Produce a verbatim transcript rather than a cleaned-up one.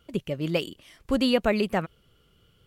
அனுமதிக்கவில்லை. புதிய பள்ளி